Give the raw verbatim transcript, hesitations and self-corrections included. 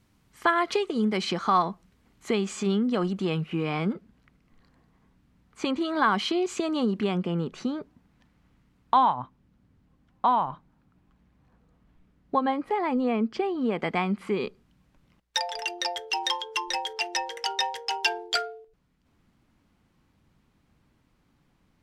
发这个音的时候，嘴型有一点圆。请听老师先念一遍给你听。哦，哦。我们再来念这一页的单词。